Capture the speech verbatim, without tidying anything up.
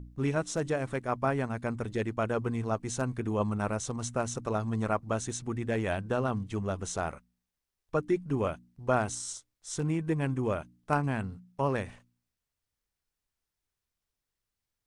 Lihat saja efek apa yang akan terjadi pada benih lapisan kedua menara semesta setelah menyerap basis budidaya dalam jumlah besar. Petik dua. Bas. Seni dengan dua tangan, oleh